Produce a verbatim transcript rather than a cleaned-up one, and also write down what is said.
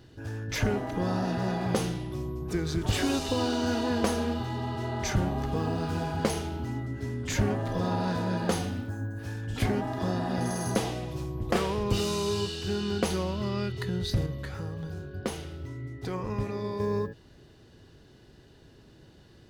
Tripwire, there's a tripwire, tripwire, tripwire, tripwire. Don't open the door 'cause they're coming. Don't open